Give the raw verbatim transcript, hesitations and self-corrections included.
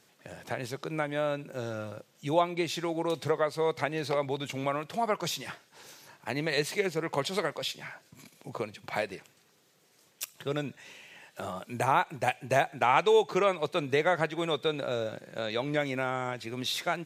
다니엘서 끝나면 어, 요한계시록으로 들어가서 다니엘서가 모두 종말론을 통합할 것이냐, 아니면 에스겔서를 걸쳐서 갈 것이냐, 그거는 좀 봐야 돼요. 그거는 어, 나, 나, 나, 나도 그런 어떤 내가 가지고 있는 어떤 어, 어, 역량이나 지금 시간